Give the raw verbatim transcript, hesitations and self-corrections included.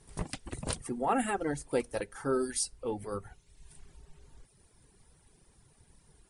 if we want to have an earthquake that occurs over